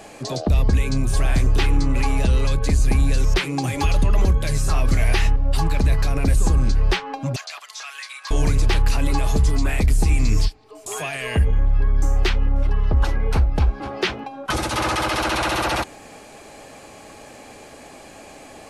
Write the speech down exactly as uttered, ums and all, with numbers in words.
Coca bling Franklin real lodges real king भाई मारा थोड़ा मोटा हिसाब रहा हम कर दे काना ने सुन बच्चा बच्चा लेगी गोली जब तक खाली ना हो जो मैगजीन फायर